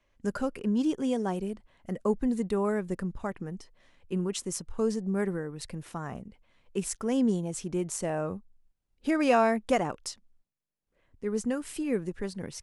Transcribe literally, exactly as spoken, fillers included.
The cook immediately alighted and opened the door of the compartment in which the supposed murderer was confined, exclaiming as he did so, "Here we are, get out!" There was no fear of the prisoner escaping.